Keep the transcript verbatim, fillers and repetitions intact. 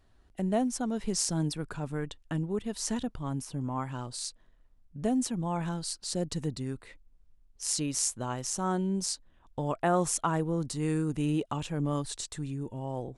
And then some of his sons recovered, and would have set upon Sir Marhaus. Then Sir Marhaus said to the Duke, Cease thy sons, or else I will do the uttermost to you all.